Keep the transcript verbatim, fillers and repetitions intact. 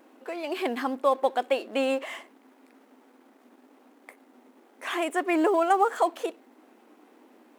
ก็ยังเห็นทำตัวปกติดีใครจะไปรู้แล้วว่าเขาคิด